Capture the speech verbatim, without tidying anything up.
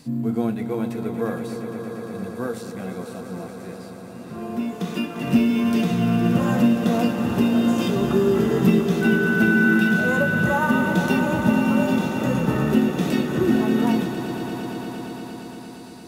We're going to go into the verse, and the verse is going to go something like this.